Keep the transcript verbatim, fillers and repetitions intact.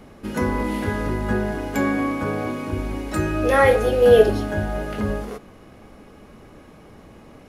ना, ये मेरी।